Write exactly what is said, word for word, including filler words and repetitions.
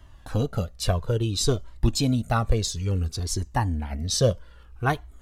可可巧克力色，不建议搭配使用的则是淡蓝色。来，